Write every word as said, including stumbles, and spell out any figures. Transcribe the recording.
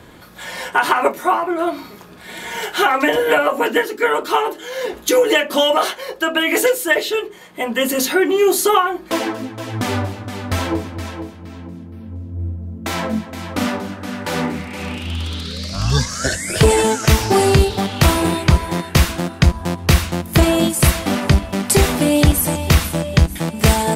I have a problem. I'm in love with this girl called Julia Kova, the biggest sensation, and this is her new song.